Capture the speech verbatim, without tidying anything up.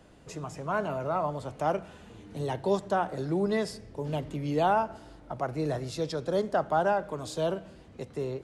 La próxima semana, ¿verdad? Vamos a estar en la costa el lunes con una actividad a partir de las dieciocho treinta para conocer este,